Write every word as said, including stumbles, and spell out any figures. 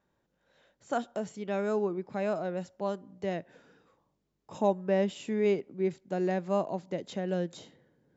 such a scenario would require a response that commensurate with the level of that challenge